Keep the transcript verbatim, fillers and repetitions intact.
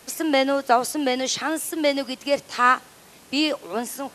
Сайн байна уу? Зовсон байна уу? Шансан байна уу гэдгээр та би унсан